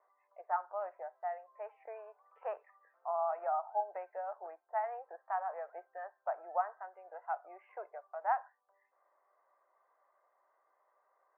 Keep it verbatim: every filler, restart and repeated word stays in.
Example, if you're selling pastries, cakes, or you're a home baker who is planning to start up your business but you want something to help you shoot your products,